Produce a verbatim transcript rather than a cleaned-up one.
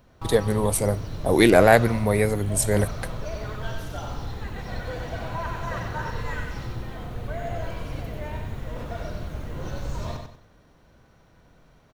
بتعملوه مثلا، او ايه الالعاب المميزه بالنسبه لك؟